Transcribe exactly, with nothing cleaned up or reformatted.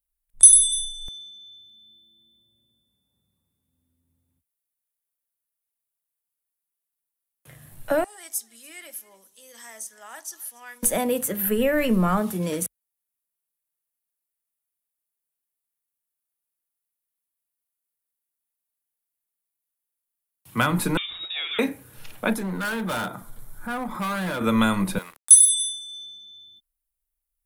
Oh, it's beautiful. It has lots of farms and it's very mountainous. Mountain? I didn't know that. How high are the mountains?